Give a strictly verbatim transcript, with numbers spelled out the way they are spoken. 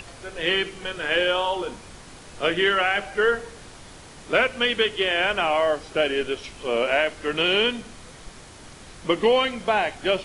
and heaven and hell and a hereafter. Let me begin our study this uh, afternoon by going back just